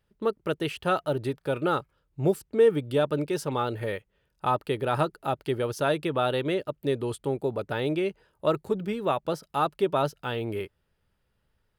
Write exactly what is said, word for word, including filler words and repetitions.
भावनात्मक प्रतिष्ठा अर्जित करना, मुफ़्त में विज्ञापन के समान है, आपके ग्राहक आपके व्यवसाय के बारे में अपने दोस्तों को बताएंगे, और खुद भी वापस आपके पास आएंगे.